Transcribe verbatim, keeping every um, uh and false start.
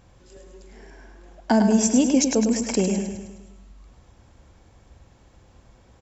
Объясните, что быстрее.